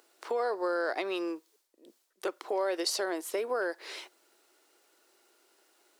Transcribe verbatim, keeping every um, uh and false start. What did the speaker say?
poor were, I mean, the poor, the servants, they were,